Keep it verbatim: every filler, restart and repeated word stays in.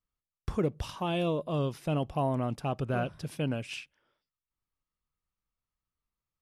put a pile of fennel pollen on top of that to finish.